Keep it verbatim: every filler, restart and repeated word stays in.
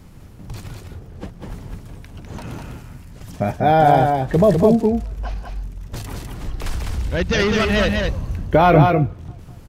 Haha, come on, come on, fool. Right there, he's on head. Got him. Got him.